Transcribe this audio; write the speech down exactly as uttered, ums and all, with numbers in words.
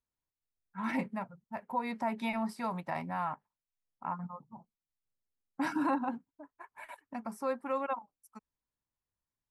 はい。なんか、たこういう体験をしようみたいな、あの、なんかそういうプログラムを作っ